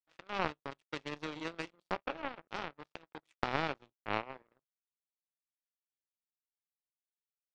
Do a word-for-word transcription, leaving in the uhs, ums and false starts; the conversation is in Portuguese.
Ah, então, tipo, às vezes eu ia mesmo só pra, ah, vou sair um pouco de casa e tal.